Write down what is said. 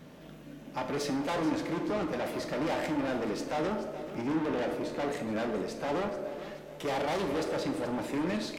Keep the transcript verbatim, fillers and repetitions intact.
a presentar un escrito ante la Fiscalía General del Estado, pidiéndole al Fiscal General del Estado que a raíz de estas informaciones